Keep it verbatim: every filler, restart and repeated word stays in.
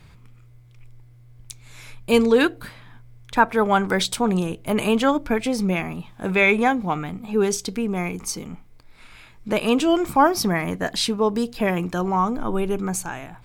In Luke chapter one, verse twenty-eight, an angel approaches Mary, a very young woman who is to be married soon. The angel informs Mary that she will be carrying the long-awaited Messiah.